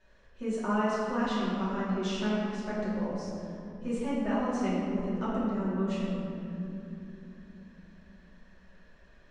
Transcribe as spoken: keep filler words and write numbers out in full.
his eyes flashing behind his shining spectacles, his head balancing with an up-and-down motion.